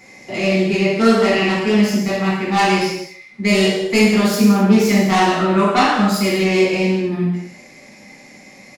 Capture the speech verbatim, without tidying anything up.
el director de Relaciones Internacionales del Centro Simon Wiesenthal Europa, con sede en,